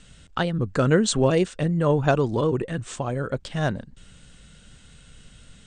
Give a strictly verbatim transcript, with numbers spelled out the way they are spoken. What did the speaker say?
I am a gunner's wife and know how to load and fire a cannon.